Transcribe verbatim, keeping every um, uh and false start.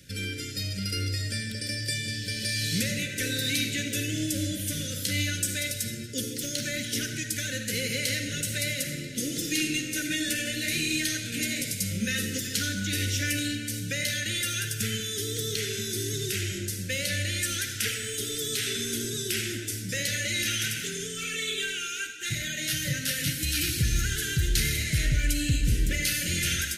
मेरी कल्ली जिंद नूं सौसे आपे उत्तों दे शक कर दे मापे तू भी नित मिलन लई आखे मैं दुखां च छणी बेड़िया तू बेड़िया तू बेड़िया तू अड़िया तेड़िया लड़की यार दे बनी बेड़िया